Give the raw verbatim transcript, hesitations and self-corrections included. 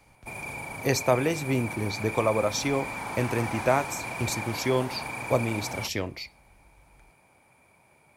Estableix vincles de col·laboració entre entitats, institucions o administracions.